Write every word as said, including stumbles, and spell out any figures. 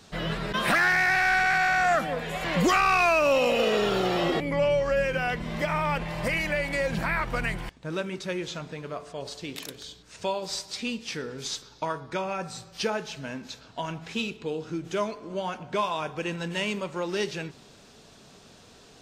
Hair grow! Glory to God, healing is happening. Now let me tell you something about false teachers. False teachers are God's judgment on people who don't want God, but in the name of religion